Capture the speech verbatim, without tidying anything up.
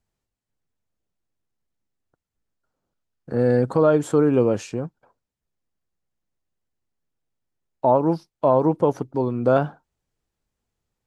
Ee, kolay bir soruyla başlıyor. Avrupa, Avrupa futbolunda